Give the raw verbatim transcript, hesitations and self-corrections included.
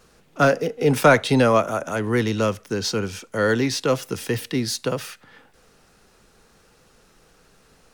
Uh, in fact, you know, I, I really loved the sort of early stuff, the fifties stuff.